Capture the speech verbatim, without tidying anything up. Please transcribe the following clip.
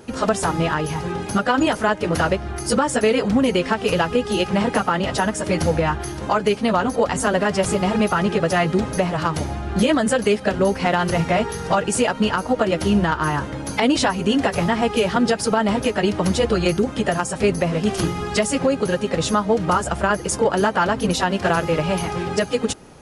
खबर सामने आई है। मकामी अफराद के मुताबिक सुबह सवेरे उन्होंने देखा कि इलाके की एक नहर का पानी अचानक सफेद हो गया और देखने वालों को ऐसा लगा जैसे नहर में पानी के बजाय दूध बह रहा हो। ये मंजर देखकर लोग हैरान रह गए और इसे अपनी आंखों पर यकीन न आया। ऐनी शाहिदीन का कहना है कि हम जब सुबह नहर के करीब पहुंचे तो ये दूध की तरह सफेद बह रही थी, जैसे कोई कुदरती करिश्मा हो। बाज अफराद इसको अल्लाह ताला की निशानी करार दे रहे हैं, जबकि कुछ